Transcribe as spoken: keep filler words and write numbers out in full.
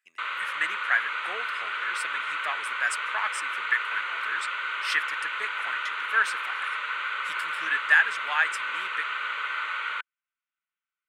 If many private gold holders, something he thought was the best proxy for Bitcoin holders, shifted to Bitcoin to diversify. He concluded that is why, to me, Bitcoin...